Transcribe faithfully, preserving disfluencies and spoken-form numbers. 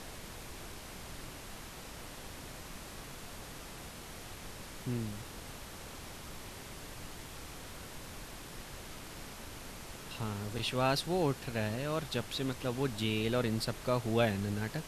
हम्म। हाँ, विश्वास वो उठ रहा है, और जब से मतलब वो जेल और इन सब का हुआ है ना नाटक,